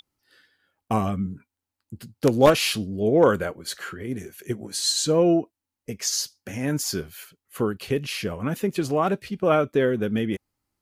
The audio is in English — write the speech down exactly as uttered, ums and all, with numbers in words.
Um, the lush lore that was creative, it was so expansive for a kid's show. And I think there's a lot of people out there that maybe